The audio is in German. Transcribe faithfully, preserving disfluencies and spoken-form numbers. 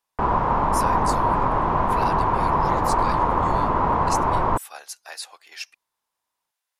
Sein Sohn Wladimir Ruzicka Junior ist ebenfalls Eishockeyspieler.